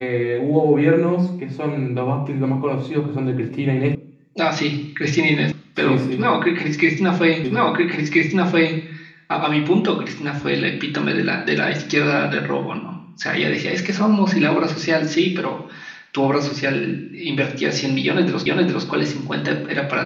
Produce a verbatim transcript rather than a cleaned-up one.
Eh, hubo gobiernos que son los más, los más conocidos, que son de Cristina y Néstor. Ah, sí, Cristina y Néstor. Pero sí, sí. no, Cristina fue, sí. no, Cristina fue, a, a mi punto, Cristina fue el epítome de la, de la izquierda de robo, ¿no? O sea, ella decía, es que somos, y la obra social, sí, pero tu obra social invertía cien millones, de los millones de los cuales cincuenta era para